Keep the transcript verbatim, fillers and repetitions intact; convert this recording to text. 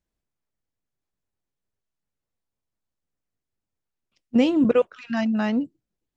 Nem Brooklyn Nine-Nine.